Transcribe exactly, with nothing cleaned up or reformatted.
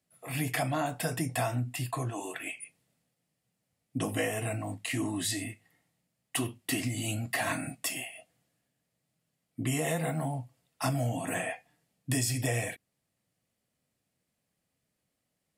ricamata di tanti colori, dove erano chiusi tutti gli incanti. Vi erano amore, desideri,